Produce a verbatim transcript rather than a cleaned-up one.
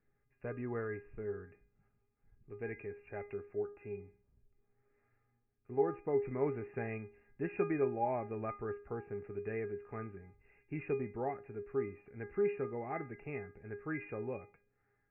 February third, Leviticus chapter fourteen. The Lord spoke to Moses, saying, This shall be the law of the leprous person for the day of his cleansing. He shall be brought to the priest, and the priest shall go out of the camp, and the priest shall look.